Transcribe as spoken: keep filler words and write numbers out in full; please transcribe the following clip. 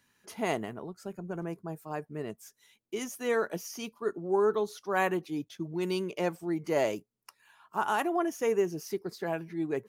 ten, and it looks like I'm going to make my five minutes. Is there a secret Wordle strategy to winning every day? I, I don't want to say there's a secret strategy like